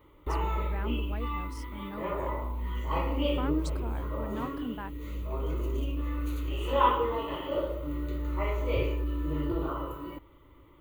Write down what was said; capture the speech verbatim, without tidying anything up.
would get round the White House or nowhere. The farmer's car would not come back.